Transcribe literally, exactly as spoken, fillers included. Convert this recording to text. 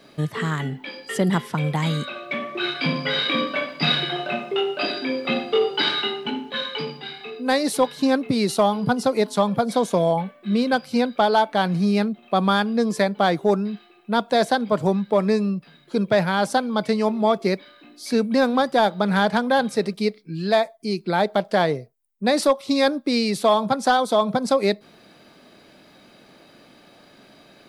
เนื้อทานเชิญรับฟังได้ในศกเรียนปีสองพันยี่สิบเอ็ด สองพันยี่สิบสองมีนักเรียนปาราการเรียนประมาณ หนึ่งแสน ปลายคนนับแต่ชั้นประถมป.หนึ่ง ขึ้นไปหาชั้นมัธยมม.เจ็ด สืบเนื่องมาจากปัญหาทางด้านเศรษฐกิจและอีกหลายปัจจัยในศกเรียนปี สองพันยี่สิบ สองพันยี่สิบเอ็ด